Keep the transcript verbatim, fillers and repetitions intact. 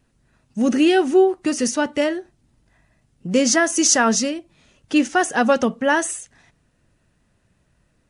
Voudriez-vous que ce soit elle, déjà si chargée, qui fasse à votre place